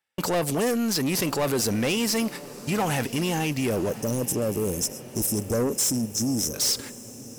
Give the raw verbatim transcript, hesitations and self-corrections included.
think love wins and you think love is amazing, you don't have any idea what God's love is if you don't see Jesus.